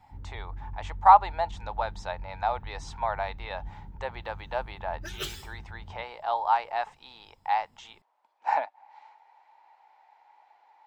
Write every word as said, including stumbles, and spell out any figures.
Two, I should probably mention the website name. That would be a smart idea. w w w dot g thirty-three k life at g...